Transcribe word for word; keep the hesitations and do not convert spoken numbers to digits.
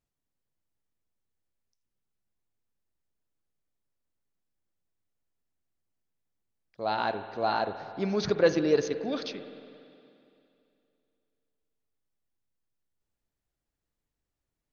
Claro, claro. E música brasileira, você curte?